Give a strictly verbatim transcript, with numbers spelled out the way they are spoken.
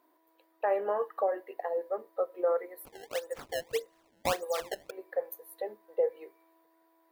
Time Out called the album a "gloriously understated and wonderfully consistent debut".